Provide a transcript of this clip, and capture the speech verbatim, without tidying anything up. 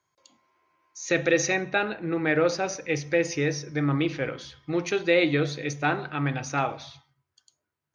Se presentan numerosas especies de mamíferos, muchos de ellos están amenazados.